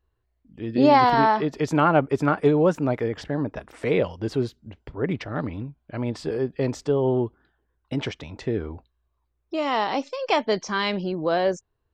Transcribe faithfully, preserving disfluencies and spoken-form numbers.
It, yeah, it, it, it's not a, it's not, it wasn't like an experiment that failed. This was pretty charming. I mean, it's, and still interesting too. Yeah, I think at the time he was